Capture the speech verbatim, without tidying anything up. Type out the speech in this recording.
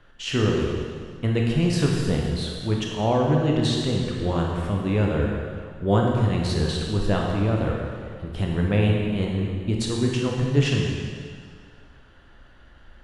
Surely, in the case of things which are really distinct one from the other, one can exist without the other, and can remain in its original condition.